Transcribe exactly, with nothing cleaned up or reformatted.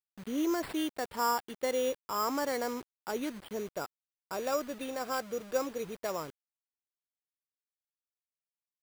भीमसी तथा इतरे आमरणम् अयुध्यन्त। अलौद्दीनः दुर्गं गृहीतवान्।